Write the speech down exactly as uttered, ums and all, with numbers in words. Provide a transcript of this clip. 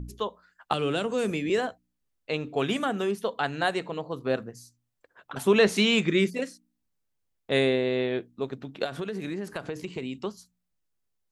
visto a lo largo de mi vida, en Colima no he visto a nadie con ojos verdes. Azules sí, grises, eh, lo que tú, qui- azules y grises, cafés ligeritos,